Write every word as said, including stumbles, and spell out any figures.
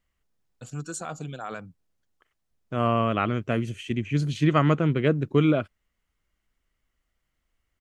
ألفين وتسعة فيلم العالمي. اه العالمي بتاع يوسف الشريف. يوسف الشريف عامة بجد كل